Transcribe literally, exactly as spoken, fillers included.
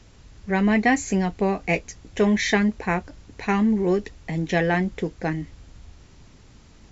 Ramada Singapore at Zhongshan Park, Palm Road and Jalan Tukang